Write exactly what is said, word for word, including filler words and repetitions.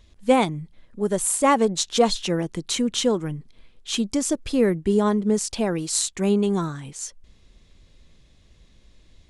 Then, with a savage gesture at the two children, she disappeared beyond Miss Terry's straining eyes.